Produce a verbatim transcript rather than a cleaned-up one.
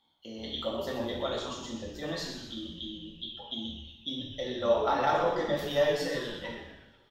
eh, y conoce muy bien cuáles son sus intenciones y, y, y, y, y, y en lo a largo que me fiáis el, el